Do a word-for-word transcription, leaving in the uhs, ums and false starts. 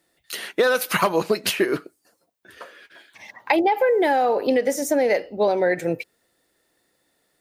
Yeah, that's probably true. I never know, you know, this is something that will emerge when people